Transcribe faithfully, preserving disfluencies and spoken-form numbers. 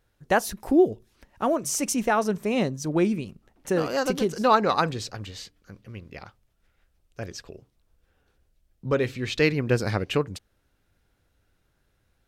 That's cool. I want sixty thousand fans waving to, no, yeah, to kids. No, I know. I'm just, I'm just, I mean, yeah, that is cool. But if your stadium doesn't have a children's